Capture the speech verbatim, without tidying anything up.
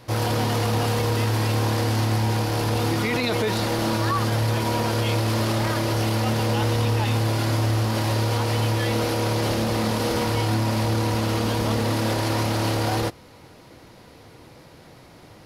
You're feeding a fish?